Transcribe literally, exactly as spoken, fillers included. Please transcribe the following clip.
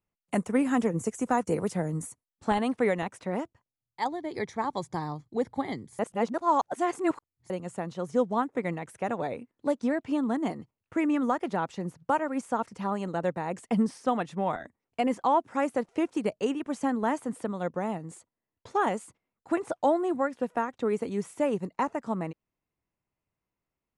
and three hundred sixty-five day returns. Planning for your next trip? Elevate your travel style with Quince. That's, that's, no, that's new essentials you'll want for your next getaway, like European linen, premium luggage options, buttery soft Italian leather bags, and so much more. And is all priced at fifty to eighty percent less than similar brands. Plus, Quince only works with factories that use safe and ethical manufacturing.